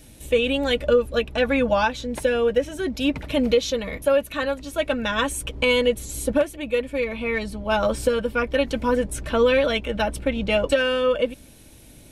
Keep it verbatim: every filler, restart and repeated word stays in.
fading like over like every wash, and so this is a deep conditioner, so it's kind of just like a mask, and it's supposed to be good for your hair as well. So the fact that it deposits color, like, that's pretty dope. So if